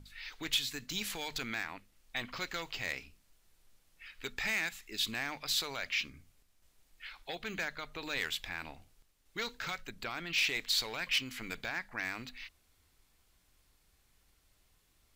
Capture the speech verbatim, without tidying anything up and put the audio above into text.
which is the default amount, and click OK. The path is now a selection. Open back up the Layers panel. We'll cut the diamond-shaped selection from the background